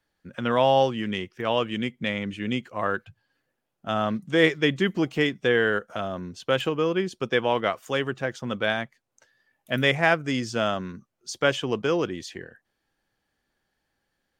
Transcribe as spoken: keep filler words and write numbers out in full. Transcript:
and they're all unique. They all have unique names, unique art. Um, they they duplicate their um, special abilities, but they've all got flavor text on the back, and they have these um, special abilities here.